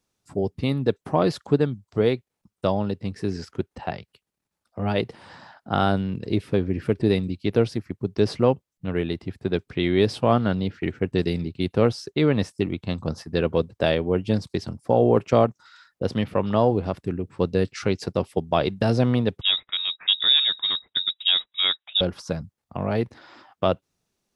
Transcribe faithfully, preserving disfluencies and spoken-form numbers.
fourteen, the price couldn't break. The only thing is it could take. All right. And if I refer to the indicators, if you put the slope relative to the previous one, and if you refer to the indicators, even still we can consider about the divergence based on forward chart. That's mean from now we have to look for the trade setup for buy. It doesn't mean the twelve cent. All right, but